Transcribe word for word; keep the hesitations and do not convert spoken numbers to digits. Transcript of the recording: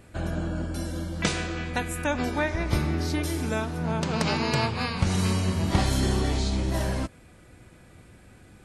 That's the way she loves.